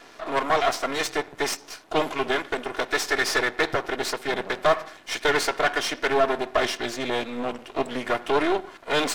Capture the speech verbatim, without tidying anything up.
Normal, asta nu este test concludent, pentru că testele se repetă, trebuie să fie repetat și trebuie să treacă și perioada de paisprezece zile în mod obligatoriu. În